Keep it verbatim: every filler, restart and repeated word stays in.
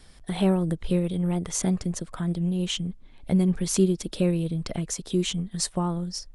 A herald appeared and read the sentence of condemnation, and then proceeded to carry it into execution as follows.